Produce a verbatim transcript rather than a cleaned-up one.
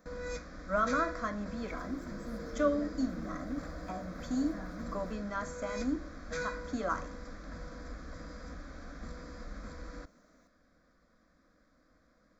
Rama Kaniviran, Zhou Yinan, and P. Govindasamy Pillai.